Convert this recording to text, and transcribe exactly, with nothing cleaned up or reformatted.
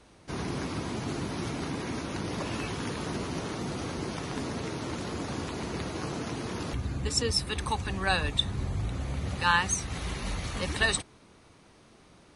This is Witkoppen Road, guys. They've closed